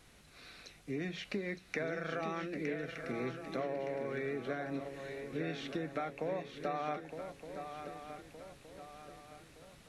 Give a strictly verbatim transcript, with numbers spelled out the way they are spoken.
Iski kerran, iski toisen, iskipä kohta.